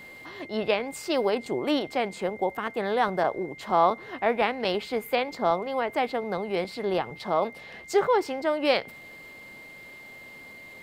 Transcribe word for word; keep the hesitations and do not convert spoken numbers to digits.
以燃气为主力，占全国发电量的五成，而燃煤是三成，另外再生能源是两成。之后，行政院